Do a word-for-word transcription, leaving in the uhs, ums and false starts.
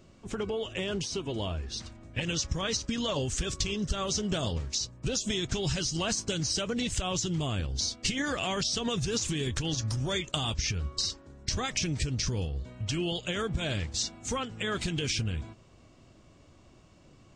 comfortable and civilized, and is priced below fifteen thousand dollars. This vehicle has less than seventy thousand miles. Here are some of this vehicle's great options: traction control, dual airbags, front air conditioning,